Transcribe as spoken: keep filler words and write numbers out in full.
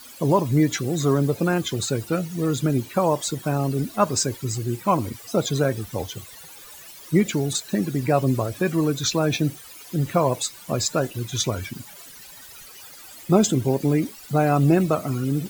A lot of mutuals are in the financial sector, whereas many co-ops are found in other sectors of the economy, such as agriculture. Mutuals tend to be governed by federal legislation and co-ops by state legislation. Most importantly, they are member-owned